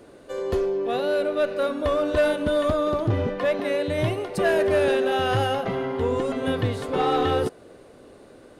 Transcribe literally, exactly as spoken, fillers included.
పర్వతములను పెకిలించగల పూర్ణ విశ్వాస